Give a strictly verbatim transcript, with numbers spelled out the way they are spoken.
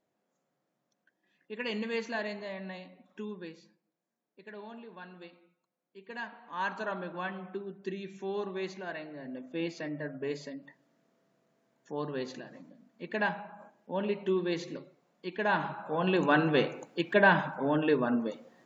ఇక్కడ ఎన్ని వేస్లో అరేంజ్ అయ్యి ఉన్నాయి? Two ways. ఇక్కడ ఓన్లీ వన్ వే. ఇక్కడ ఆర్థోరాంబిక్ one two three four వేస్లో arrange అయ్యండి. Face centre base centre four వేస్లో arrange అయ్యండి. ఇక్కడ ఓన్లీ టూ వేస్లో. ఇక్కడ ఓన్లీ వన్ వే. ఇక్కడ ఓన్లీ వన్ వే.